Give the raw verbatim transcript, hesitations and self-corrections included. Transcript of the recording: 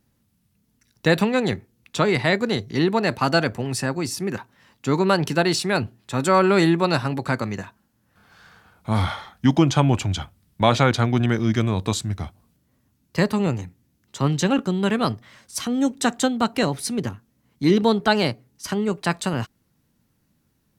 대통령님, 저희 해군이 일본의 바다를 봉쇄하고 있습니다. 조금만 기다리시면 저절로 일본은 항복할 겁니다. 아, 육군참모총장 마샬 장군님의 의견은 어떻습니까? 대통령님, 전쟁을 끝내려면 상륙작전밖에 없습니다. 일본 땅에 상륙작전을